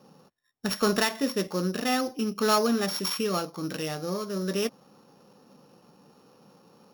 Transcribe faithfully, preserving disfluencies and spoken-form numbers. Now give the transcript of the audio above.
Els contractes de conreu inclouen la cessió al conreador del dret